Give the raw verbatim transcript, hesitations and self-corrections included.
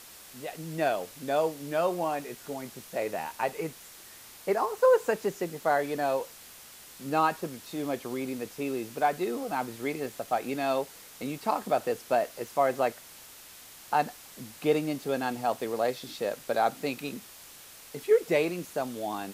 Yeah, no, no, no one is going to say that. I, it's, it also is such a signifier, you know, not to be too much reading the tea leaves, but I do, when I was reading this stuff, I, you know, and you talk about this, but as far as like un, getting into an unhealthy relationship, but I'm thinking, if you're dating someone